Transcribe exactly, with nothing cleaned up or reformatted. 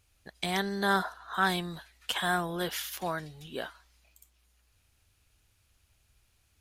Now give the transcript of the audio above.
Anaheim, California.